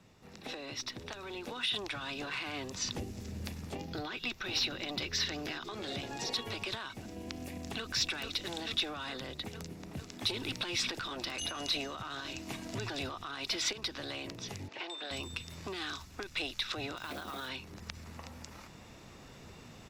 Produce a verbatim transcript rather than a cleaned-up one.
First, thoroughly wash and dry your hands. Lightly press your index finger on the lens to pick it up. Look straight and lift your eyelid. Gently place the contact onto your eye. Wiggle your eye to center the lens and blink. Now, repeat for your other eye.